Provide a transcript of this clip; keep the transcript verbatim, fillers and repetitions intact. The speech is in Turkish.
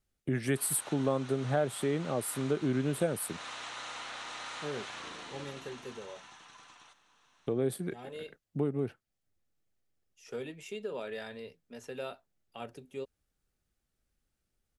ücretsiz kullandığın her şeyin aslında ürünü sensin. Evet. O mentalite de var. Dolayısıyla Yani buyur buyur. şöyle bir şey de var yani mesela artık diyor